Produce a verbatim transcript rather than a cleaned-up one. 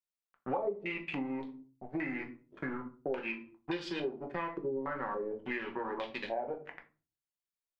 Y T P Z two forty. This is the top of the line R E S V. We're very lucky to have it.